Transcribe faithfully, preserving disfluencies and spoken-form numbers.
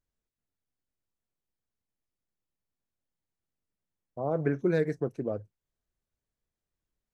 हाँ बिल्कुल है किस्मत की बात।